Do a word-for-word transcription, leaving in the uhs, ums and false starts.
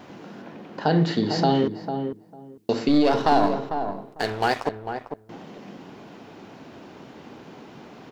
Tan Che Sang, Sophia Hull, and Michael Michael.